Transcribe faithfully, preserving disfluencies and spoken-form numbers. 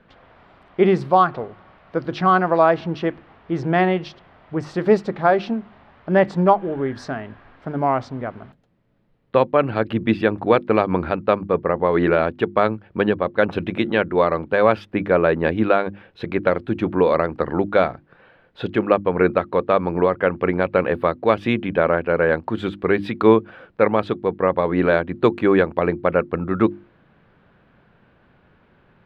It is vital that the China relationship is managed with sophistication, and that's not what we've seen from the Morrison government. Topan Hagibis yang kuat telah menghantam beberapa wilayah Jepang, menyebabkan sedikitnya dua orang tewas, tiga lainnya hilang, sekitar tujuh puluh orang terluka. Sejumlah pemerintah kota mengeluarkan peringatan evakuasi di daerah-daerah yang khusus berisiko, termasuk beberapa wilayah di Tokyo yang paling padat penduduk.